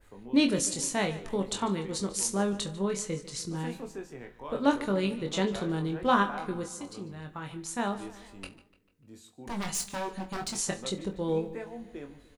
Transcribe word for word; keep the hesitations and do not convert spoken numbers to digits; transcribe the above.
Needless to say, poor Tommy was not slow to voice his dismay. But luckily, the gentleman in black, who was sitting there by himself, came to the rescue and intercepted the ball.